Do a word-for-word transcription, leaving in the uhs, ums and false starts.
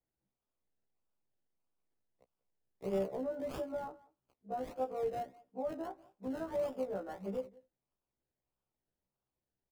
Ee, onun dışında başka böyle, bu arada bunlara hayır demiyorum ben. Hedef